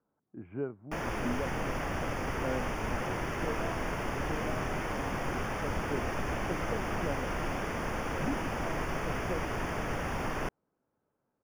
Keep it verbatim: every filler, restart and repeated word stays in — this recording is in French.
Je vous laisse. Euh,